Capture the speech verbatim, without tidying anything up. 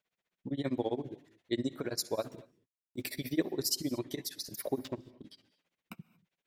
William Broad et Nicholas Wade écrivirent aussi une enquête sur cette fraude scientifique.